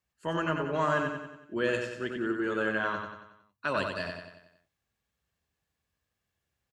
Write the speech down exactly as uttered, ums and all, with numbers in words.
Former number one with Ricky Rubio there now. I like that.